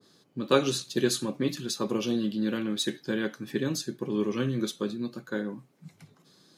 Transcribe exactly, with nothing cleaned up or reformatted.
Мы также с интересом отметили соображения Генерального секретаря Конференции по разоружению господина Токаева.